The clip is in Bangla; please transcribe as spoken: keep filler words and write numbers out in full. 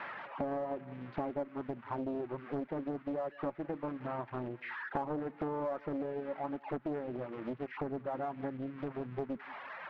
জায়গার মধ্যে ঢালি এবং এইটা যদি আর প্রফিটেবল না হয় তাহলে তো আসলে অনেক ক্ষতি হয়ে যাবে, বিশেষ করে যারা আমরা নিম্ন মধ্যবিত্ত